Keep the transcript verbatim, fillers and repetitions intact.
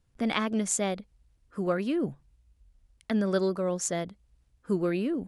Then Agnes said, "Who are you?" And the little girl said, "Who are you?"